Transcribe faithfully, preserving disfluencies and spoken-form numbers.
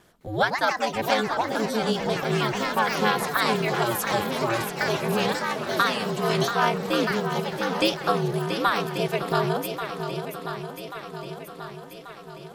What's up, Laker fans? Welcome to the Laker Fans Podcast. I am your host, of course, Laker Fans. I am joined by the, the only, my favorite co-host.